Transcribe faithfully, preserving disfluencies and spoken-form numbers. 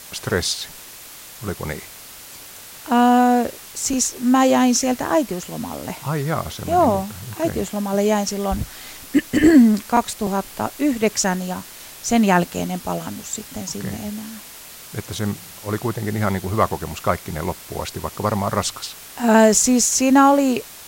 stressi. Oliko niin? Uh, siis mä jäin sieltä äitiyslomalle. Ai jaa, se meni. Joo, okay. Äitiyslomalle jäin silloin kaksituhattayhdeksän ja sen jälkeen en palannut sitten sinne okay. enää. Että se oli kuitenkin ihan niin kuin hyvä kokemus kaikki ne loppuun asti, vaikka varmaan raskas. Uh, siis siinä oli